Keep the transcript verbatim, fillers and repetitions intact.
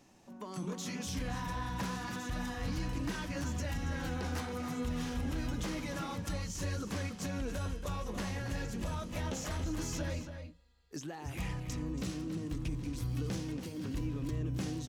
But you try, you can knock us down. We were drinking all day, celebrate, turn it up all the way. And as we all got something to say, it's like ten a.m. and the kickers blow. Can't believe I'm in a finish